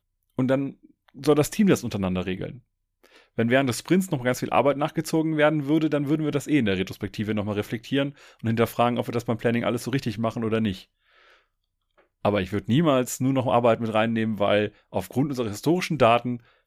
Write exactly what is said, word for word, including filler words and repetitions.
und dann soll das Team das untereinander regeln. Wenn während des Sprints noch ganz viel Arbeit nachgezogen werden würde, dann würden wir das eh in der Retrospektive nochmal reflektieren und hinterfragen, ob wir das beim Planning alles so richtig machen oder nicht. Aber ich würde niemals nur noch Arbeit mit reinnehmen, weil aufgrund unserer historischen Daten